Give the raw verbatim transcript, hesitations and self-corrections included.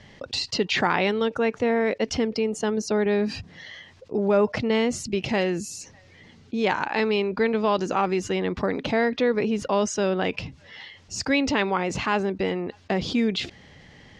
to try and look like they're attempting some sort of wokeness because, yeah, I mean, Grindelwald is obviously an important character, but he's also, like, screen time wise hasn't been a huge